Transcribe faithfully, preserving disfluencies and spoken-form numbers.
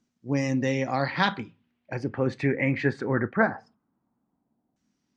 when they are happy as opposed to anxious or depressed.